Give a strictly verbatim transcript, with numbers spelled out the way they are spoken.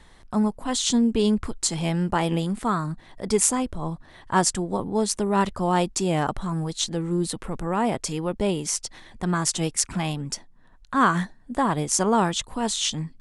On a question being put to him by Lin Fang, a disciple, as to what was the radical idea upon which the rules of propriety were based, the master exclaimed, "Ah, that is a large question.